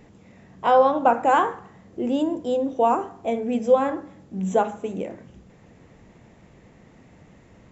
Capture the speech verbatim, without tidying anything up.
Awang Bakar Linn In Hua and Ridzwan Dzafir